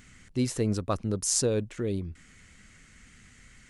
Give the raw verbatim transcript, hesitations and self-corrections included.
These things are but an absurd dream.